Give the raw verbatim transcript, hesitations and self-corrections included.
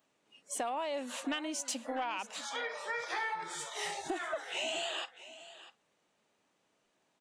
So I have managed to grab